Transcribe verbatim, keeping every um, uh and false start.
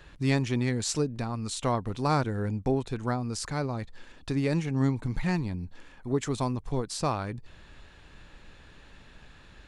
The engineer slid down the starboard ladder and bolted round the skylight to the engine room companion, which was on the port side.